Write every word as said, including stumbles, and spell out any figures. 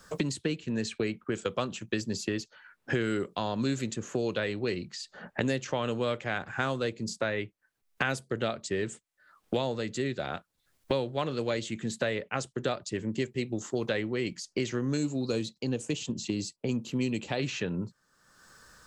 I've been speaking this week with a bunch of businesses who are moving to four-day weeks, and they're trying to work out how they can stay as productive while they do that. Well, one of the ways you can stay as productive and give people four-day weeks is remove all those inefficiencies in communication